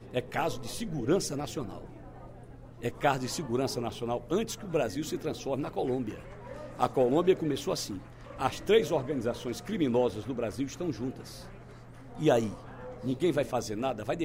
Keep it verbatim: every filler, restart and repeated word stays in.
É caso de segurança nacional. É caso de segurança nacional antes que o Brasil se transforme na Colômbia. A Colômbia começou assim. As três organizações criminosas do Brasil estão juntas. E aí? Ninguém vai fazer nada? Vai